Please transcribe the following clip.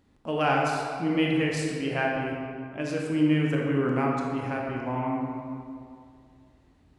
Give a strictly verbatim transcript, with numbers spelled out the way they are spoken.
Alas, we made haste to be happy, as if we knew that we were not to be happy long.